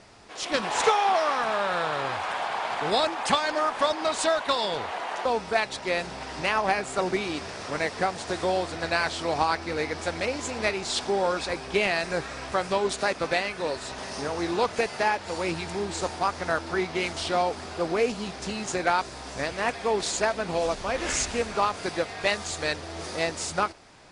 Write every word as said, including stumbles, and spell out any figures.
Score! One-timer from the circle. Ovechkin now has the lead when it comes to goals in the National Hockey League. It's amazing that he scores again from those type of angles. You know, we looked at that, the way he moves the puck in our pregame show, the way he tees it up, and that goes seven hole. It might have skimmed off the defenseman and snuck